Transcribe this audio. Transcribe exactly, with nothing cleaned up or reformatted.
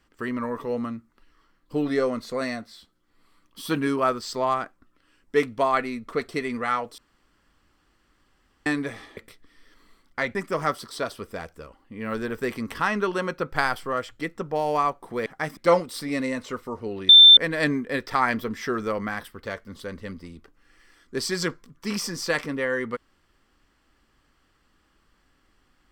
Freeman or Coleman. Julio and slants. Sanu out of the slot. Big-bodied, quick-hitting routes. And I think they'll have success with that, though. You know, that if they can kind of limit the pass rush, get the ball out quick, I don't see an answer for Julio. And, and at times, I'm sure they'll max protect and send him deep. This is a decent secondary, but